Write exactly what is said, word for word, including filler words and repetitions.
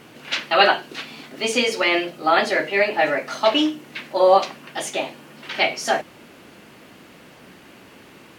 However, this is when lines are appearing over a copy or a scan. Okay, so